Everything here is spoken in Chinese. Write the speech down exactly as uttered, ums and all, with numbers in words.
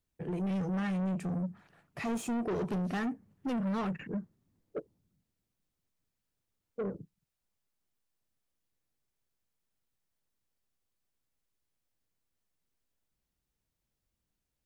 里面有卖那种开心果饼干，那个很好吃。对，